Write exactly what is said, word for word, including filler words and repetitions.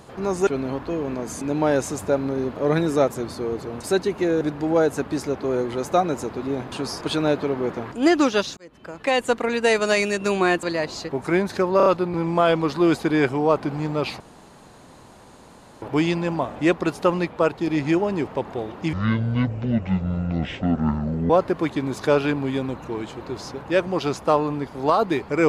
У нас не готові, у нас немає системної організації всього цього. Все тільки відбувається після того, як вже станеться, тоді щось починають робити. Не дуже швидко. Кається про людей, вона і не думає зваляще. Українська влада не має можливості реагувати ні на що. Бо її нема. Є представник партії регіонів Попов, і він не буде ні на що реагувати, поки не скаже йому Янукович. От і все. Як може ставленик влади реагувати?